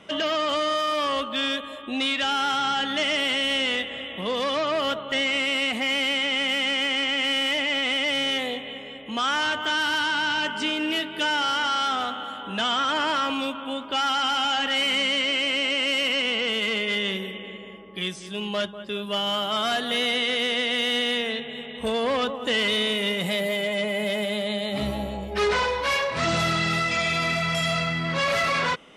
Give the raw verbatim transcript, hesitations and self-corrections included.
लोग निराले होते हैं, माता जिनका नाम पुकारे, किस्मत वाले होते हैं।